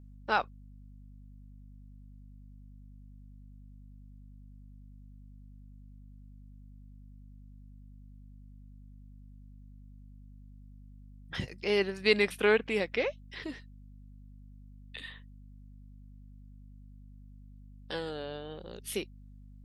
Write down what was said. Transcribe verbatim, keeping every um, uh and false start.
Ah, ¿eres bien extrovertida, qué? Ah, sí.